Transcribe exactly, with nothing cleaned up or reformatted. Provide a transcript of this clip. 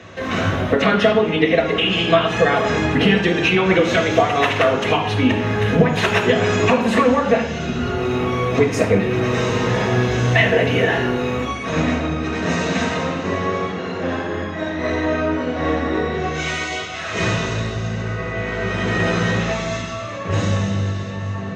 For time travel, you need to hit up to eighty-eight miles per hour. We can't do it. The G only goes seventy-five miles per hour top speed. What? Yeah. How's this going to work then? Wait a second. I have an idea.